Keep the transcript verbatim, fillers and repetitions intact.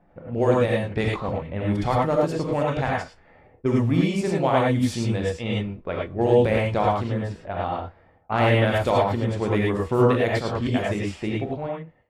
more than Bitcoin. And we've talked about this before in the past. The reason why you've seen this in like World Bank documents, uh, I M F documents where they refer to X R P as a stablecoin